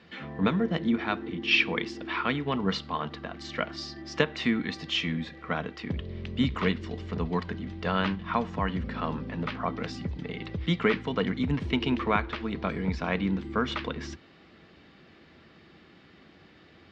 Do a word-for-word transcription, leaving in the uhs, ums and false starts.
Remember that you have a choice of how you want to respond to that stress. Step two is to choose gratitude. Be grateful for the work that you've done, how far you've come, and the progress you've made. Be grateful that you're even thinking proactively about your anxiety in the first place.